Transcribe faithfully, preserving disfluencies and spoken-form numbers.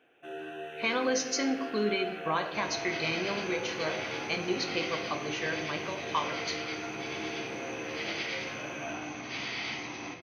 Panelists included broadcaster Daniel Richler and newspaper publisher Michael Hollert.